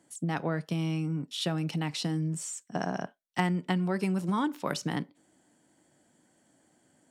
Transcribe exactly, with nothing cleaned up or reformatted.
networking, showing connections, uh, and, and working with law enforcement.